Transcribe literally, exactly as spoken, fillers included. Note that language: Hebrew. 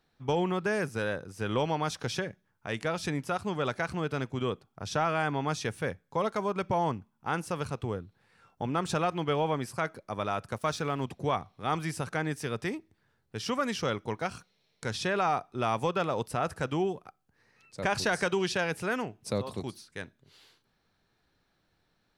בואו נודה, זה, זה לא ממש קשה. העיקר שניצחנו ולקחנו את הנקודות. השער היה ממש יפה. כל הכבוד לפאון, אנסה וחתואל. אמנם שלטנו ברוב המשחק, אבל ההתקפה שלנו תקועה. רמזי שחקן יצירתי? ושוב אני שואל, כל כך קשה לה, לעבוד על הוצאת כדור, כך חוץ. שהכדור יישאר אצלנו? צעות חוץ. חוץ, כן.